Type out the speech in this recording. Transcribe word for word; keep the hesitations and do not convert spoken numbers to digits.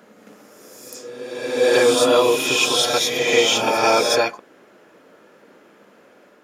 There's no official specification of how exactly